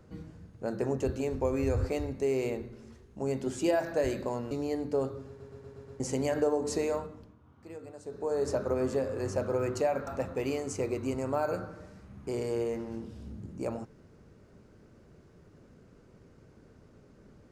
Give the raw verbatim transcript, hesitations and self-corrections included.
Durante mucho tiempo ha habido gente muy entusiasta y con conocimientos enseñando boxeo. Creo que no se puede desaprovechar, desaprovechar esta experiencia que tiene Omar, eh, digamos,